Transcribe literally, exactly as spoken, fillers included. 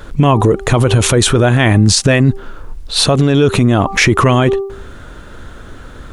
Margaret covered her face with her hands. Then, suddenly looking up, she cried,